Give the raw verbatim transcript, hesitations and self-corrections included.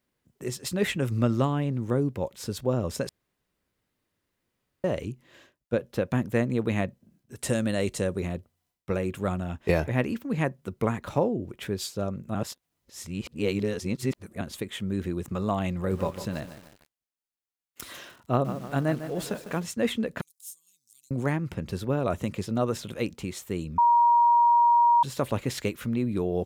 this, this notion of malign robots as well. So that's today, but uh, back then, yeah, we had the Terminator, we had Blade Runner, yeah, we had even we had the Black Hole, which was um, yeah, you know, it's a science fiction movie with malign robots, robots. in it. Um, um, and then and also, got this notion that rampant as well, I think, is another sort of eighties theme. Stuff like Escape from New York,